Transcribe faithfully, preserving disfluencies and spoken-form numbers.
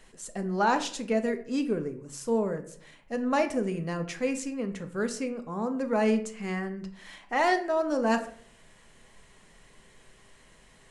and lashed together eagerly with swords, and mightily now tracing and traversing on the right hand and on the left